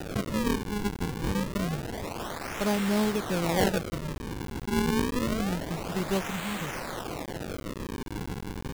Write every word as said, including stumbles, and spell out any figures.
But I know that there are other things that make me to be broken-hearted.